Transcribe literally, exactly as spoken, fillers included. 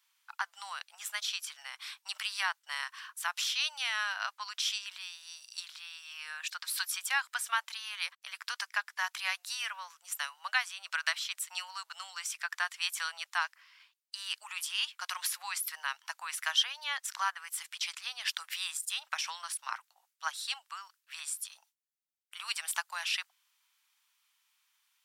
одно незначительное, неприятное сообщение получили или что-то в соцсетях посмотрели, или кто-то как-то отреагировал, не знаю, в магазине продавщица не улыбнулась и как-то ответила не так. И у людей, которым свойственно такое искажение, складывается впечатление, что весь день пошел на смарку. Плохим был весь день. Людям с такой ошибкой